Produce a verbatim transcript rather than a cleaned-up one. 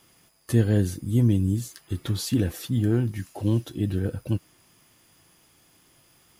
Thérèse Yemenis est aussi la filleule du comte et de la comtesse.